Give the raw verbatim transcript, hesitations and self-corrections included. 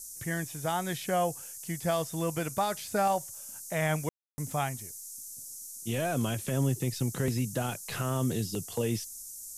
appearances on the show. Can you tell us a little bit about yourself and where we can find you? Yeah, my family thinks I'm crazy dot com is the place